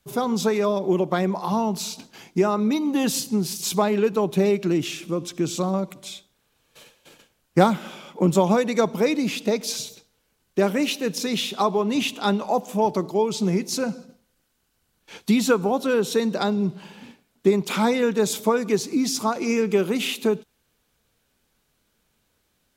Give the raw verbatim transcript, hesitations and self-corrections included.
Fernseher oder beim Arzt. Ja, mindestens zwei Liter täglich wird gesagt. Ja, unser heutiger Predigtext, der richtet sich aber nicht an Opfer der großen Hitze. Diese Worte sind an den Teil des Volkes Israel gerichtet,